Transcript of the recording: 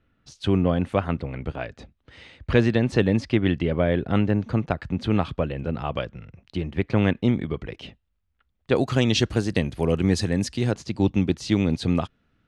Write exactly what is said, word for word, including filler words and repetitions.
zu neuen Verhandlungen bereit. Präsident Zelensky will derweil an den Kontakten zu Nachbarländern arbeiten. Die Entwicklungen im Überblick. Der ukrainische Präsident Volodymyr Zelensky hat die guten Beziehungen zum Nachbarn